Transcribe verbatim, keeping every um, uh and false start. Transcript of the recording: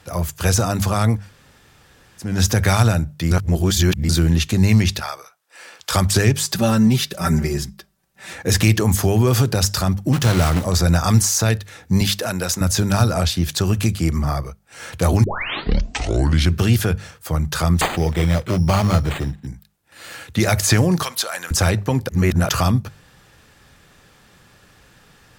auf Presseanfragen Minister Garland die persönlich genehmigt habe. Trump selbst war nicht anwesend. Es geht um Vorwürfe, dass Trump Unterlagen aus seiner Amtszeit nicht an das Nationalarchiv zurückgegeben habe. Darunter vertrauliche Briefe von Trumps Vorgänger Obama befinden. Die Aktion kommt zu einem Zeitpunkt, mit Trump